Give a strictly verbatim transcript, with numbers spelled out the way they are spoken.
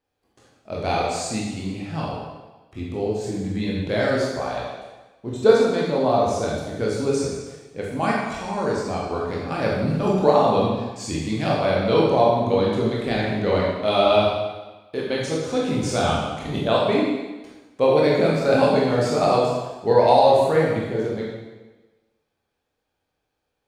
about seeking help. People seem to be embarrassed by it, which doesn't make a lot of sense because, listen, if my car is not working, I have no problem seeking help. I have no problem going to a mechanic and going, uh, it makes a clicking sound. Can you help me? But when it comes to helping ourselves, we're all afraid because it makes